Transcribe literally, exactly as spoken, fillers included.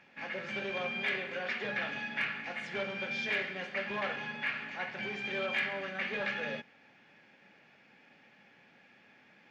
От взрыва в мире враждебном, от свернутых шеи вместо гор, от выстрелов новой надежды.